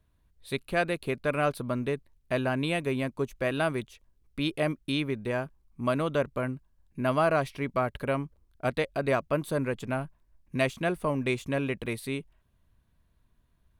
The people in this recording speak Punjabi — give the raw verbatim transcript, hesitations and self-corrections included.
ਸਿੱਖਿਆ ਦੇ ਖੇਤਰ ਨਾਲ ਸਬੰਧਿਤ ਐਲਾਨੀਆਂ ਗਈਆਂ ਕੁਝ ਪਹਿਲਾਂ ਵਿੱਚ ਪੀ ਐੱਮ ਈ ਵਿੱਦਿਆ, ਮਨੋਦਰਪਣ, ਨਵਾਂ ਰਾਸ਼ਟਰੀ ਪਾਠਕ੍ਰਮ ਅਤੇ ਅਧਿਆਪਨ ਸੰਰਚਨਾ, ਨੈਸ਼ਨਲ ਫਾਊਂਡੇਸ਼ਨਲ ਲਿਟਰੇਸੀ